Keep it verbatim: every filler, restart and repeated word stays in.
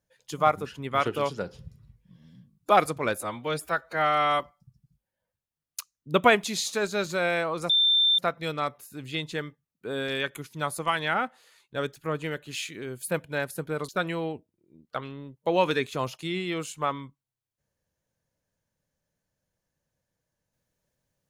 Czy warto, muszę, czy nie warto. Przeczytać. Bardzo polecam, bo jest taka... No powiem ci szczerze, że ostatnio nad wzięciem jakiegoś finansowania, nawet prowadziłem jakieś wstępne, wstępne rozstaniu tam połowy tej książki, już mam